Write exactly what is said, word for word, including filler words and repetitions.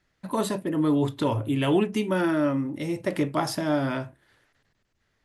cosas, pero me gustó. Y la última mm, es esta que pasa.